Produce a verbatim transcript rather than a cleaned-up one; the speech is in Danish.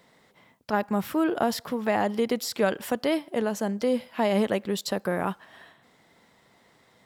drak mig fuld, også kunne være lidt et skjold for det, eller sådan, det har jeg heller ikke lyst til at gøre.